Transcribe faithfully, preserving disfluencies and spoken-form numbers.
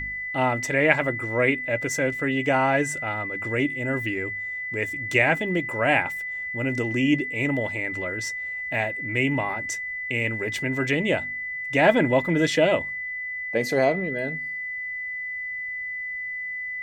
Um, today I have a great episode for you guys, um, a great interview with Gavin McGrath, one of the lead animal handlers at Maymont in Richmond, Virginia. Gavin, welcome to the show. Thanks for having me, man.